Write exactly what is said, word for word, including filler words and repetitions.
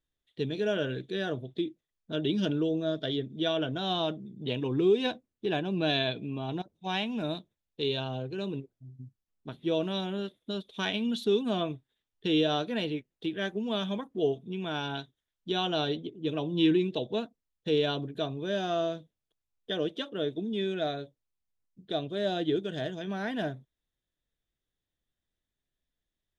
Thì mấy cái đó là cái đồng phục ti, điển hình luôn, tại vì do là nó dạng đồ lưới á, với lại nó mềm mà nó thoáng nữa, thì uh, cái đó mình mặc vô nó, nó nó thoáng, nó sướng hơn. Thì uh, cái này thì thiệt ra cũng uh, không bắt buộc, nhưng mà do là vận động nhiều liên tục á, thì uh, mình cần phải uh, trao đổi chất, rồi cũng như là cần phải uh, giữ cơ thể thoải mái nè.